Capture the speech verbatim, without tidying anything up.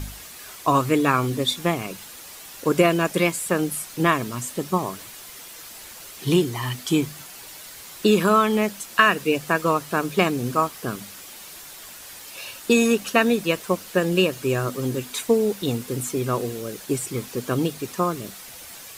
av Velanders väg och den adressens närmaste bar. Lilla Gud. I hörnet Arbetargatan Fleminggatan. I klamydiatoppen levde jag under två intensiva år i slutet av nittiotalet.